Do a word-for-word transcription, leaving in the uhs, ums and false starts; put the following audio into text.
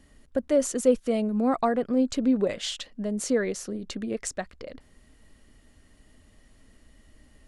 But this is a thing more ardently to be wished than seriously to be expected.